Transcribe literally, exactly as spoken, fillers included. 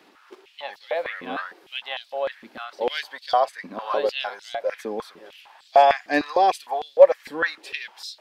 Yeah, forever, you know. But yeah, always be casting. Always be casting. Always, oh, that is, that's awesome. Yeah. Uh, and last of all, what are three tips